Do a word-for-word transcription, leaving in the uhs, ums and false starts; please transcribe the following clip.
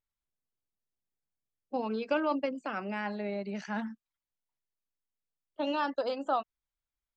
โหงี้ก็รวมเป็นสามงานเลยอะดีคะทั้งงานตัวเองสอง